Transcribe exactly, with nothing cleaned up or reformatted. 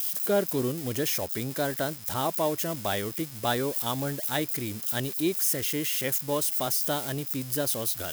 उपकार करून म्हज्या शॉपिंग कार्टांत धा पाउचां Biotique bio almond eye cream आनी एक सैशे शेफबॉस पास्ता आनी पिझ्झा सॉस घाल.